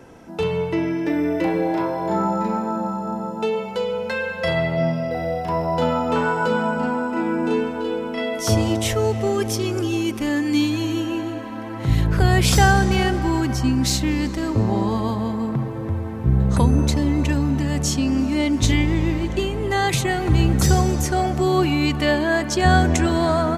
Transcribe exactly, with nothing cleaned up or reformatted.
起初不经意的你和少年不经事的我，红尘中的情缘，只因那生命匆匆不语的焦灼。